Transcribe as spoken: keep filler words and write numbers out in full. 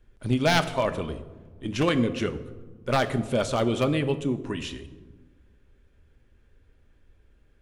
And he laughed heartily, enjoying a joke that I confess I was unable to appreciate.